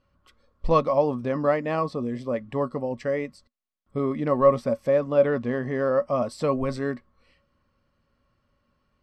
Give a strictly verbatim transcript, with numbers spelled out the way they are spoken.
plug all of them right now. So there's like Dork of all trades, who, you know, wrote us that fan letter. They're here. Uh, So Wizard.